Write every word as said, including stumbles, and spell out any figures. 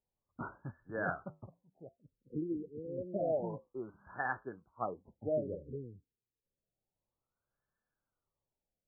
Yeah. He all is passing pipe.